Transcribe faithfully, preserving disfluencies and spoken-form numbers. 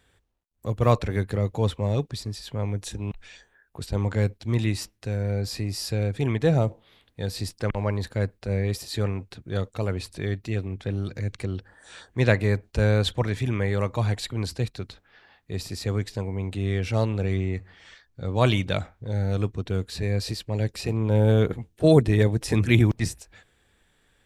operaatoriga, kellega koos ma õppisin, siis ma mõtlesin kus temaga, et millist äh, siis äh, filmi teha ja siis tema mainis ka, et äh, Eestis ei olnud ja Kalle vist ei teadnud veel hetkel midagi, et äh, spordifilme ei ole kaheksakümnendast tehtud Eestis ja võiks nagu mingi žanri äh, valida äh, lõputööks ja siis ma läksin äh, poodi ja võtsin riiulist